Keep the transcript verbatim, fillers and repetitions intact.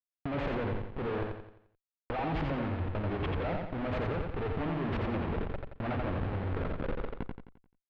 விமர்சகர் திரு ராமசுப்ரமணியன் பங்கேற்றிருக்கிறார். விமர்சகர் திரு பொன்னியின் வணக்கம்.